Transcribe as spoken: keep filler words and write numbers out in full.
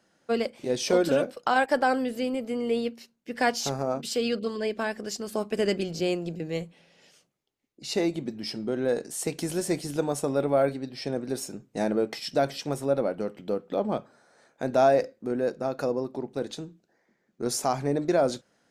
Böyle Ya şöyle, oturup arkadan müziğini dinleyip birkaç haha, bir şey yudumlayıp arkadaşına sohbet edebileceğin gibi mi? şey gibi düşün. Böyle sekizli sekizli masaları var gibi düşünebilirsin. Yani böyle küçük, daha küçük masaları var, dörtlü dörtlü, ama hani daha böyle daha kalabalık gruplar için böyle sahnenin birazcık